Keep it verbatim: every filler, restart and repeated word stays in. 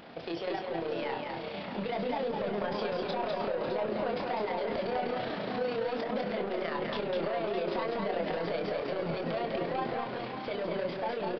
Dice la comunidad. Gracias a la información que arrojó la encuesta del año anterior, pudimos determinar que luego de diez años de retroceso, en dos mil veinticuatro se logró estabilizar